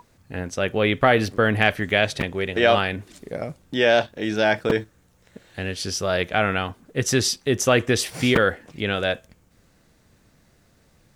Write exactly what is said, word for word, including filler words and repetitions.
And it's like, well, you probably just burn half your gas tank waiting yep. in line. Yeah. Yeah, exactly. And it's just like, I don't know. It's just, it's like this fear, you know, that